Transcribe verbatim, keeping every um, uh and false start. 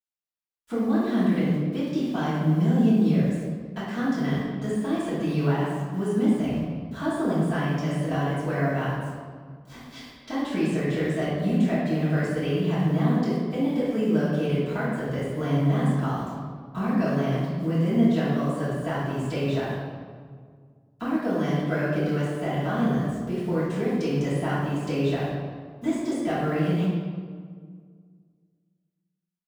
For one hundred fifty-five million years, a continent the size of the U S was missing, puzzling scientists about its whereabouts. Dutch researchers at Utrecht University have now definitively located parts of this landmass called Argoland within the jungles of Southeast Asia. Argoland broke into a set of islands before drifting to Southeast Asia. This discovery enhanced